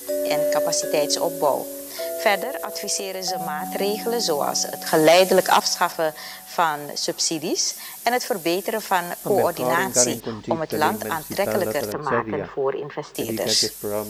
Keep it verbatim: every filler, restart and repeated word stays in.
en capaciteitsopbouw. Verder adviseren ze maatregelen zoals het geleidelijk afschaffen van subsidies en het verbeteren van coördinatie om het land aantrekkelijker te maken voor investeerders.